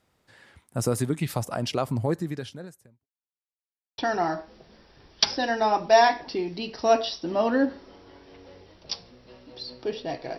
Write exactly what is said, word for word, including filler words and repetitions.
Also, dass sie wirklich fast einschlafen. Heute wieder schnelles Tempo. Turn our center knob back to declutch the motor. Just push that guy.